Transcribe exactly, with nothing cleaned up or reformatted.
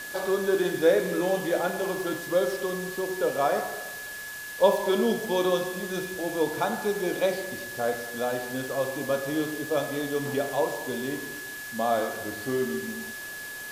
Stunde denselben Lohn wie andere für zwölf Stunden Schufterei? Oft genug wurde uns dieses provokante Gerechtigkeitsgleichnis aus dem Matthäus-Evangelium hier ausgelegt, mal beschönigend,